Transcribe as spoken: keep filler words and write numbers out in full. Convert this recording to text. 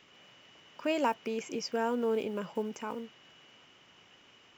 Kueh Lapis IS Well known in My Hometown